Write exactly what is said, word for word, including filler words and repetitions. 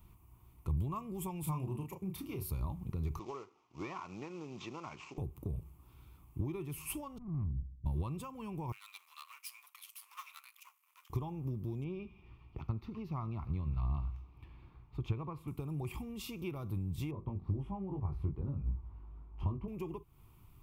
그러니까 문항 구성상으로도 조금 특이했어요. 그러니까 이제 그걸 왜 안 냈는지는 알 수가 없고, 오히려 이제 수소원 원자 모형과 관련된 문항을 중복해서 두 문항이나 냈죠. 그런 부분이 약간 특이사항이 아니었나. 그래서 제가 봤을 때는 뭐 형식이라든지 어떤 구성으로 봤을 때는 전통적으로